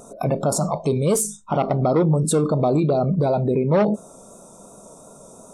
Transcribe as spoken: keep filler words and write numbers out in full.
Ada perasaan optimis, harapan baru muncul kembali dalam, dalam dirimu.